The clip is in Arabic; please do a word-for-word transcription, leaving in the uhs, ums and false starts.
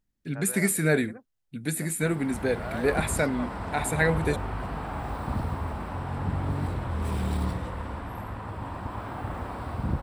سمعت البيست كيس قبل كده سيناريو. كده. البيست كيس سيناريو بالنسبه لك اللي هي احسن احسن حاجه ممكن تعيش.